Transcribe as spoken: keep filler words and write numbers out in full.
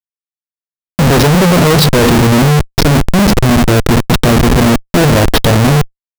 Besondere Auswertungen sind